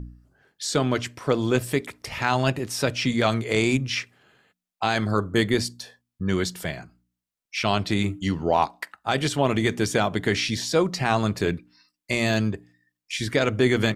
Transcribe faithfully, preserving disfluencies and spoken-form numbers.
so much prolific talent at such a young age. I'm her biggest, newest fan. Shanti, you rock. I just wanted to get this out because she's so talented and she's got a big event